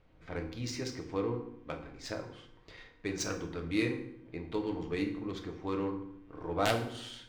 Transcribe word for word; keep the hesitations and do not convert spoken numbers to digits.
franquicias que fueron vandalizados, pensando también en todos los vehículos que fueron robados